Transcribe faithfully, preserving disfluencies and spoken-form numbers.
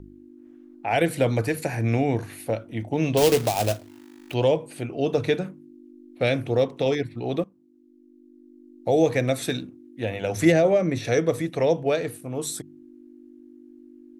عارف لما تفتح النور فيكون ضارب على تراب في الأوضة كده، فاهم؟ تراب طاير في الأوضة. هو كان نفس ال... يعني لو في هوا مش هيبقى في تراب واقف في نص.